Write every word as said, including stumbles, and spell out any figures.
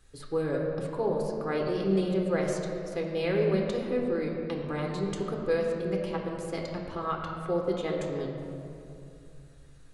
were, of course, greatly in need of rest, so Mary went to her room and Brandon took a berth in the cabin set apart for the gentlemen.